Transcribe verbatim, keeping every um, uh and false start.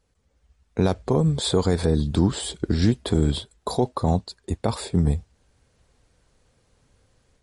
La pomme se révèle douce, juteuse, croquante et parfumée.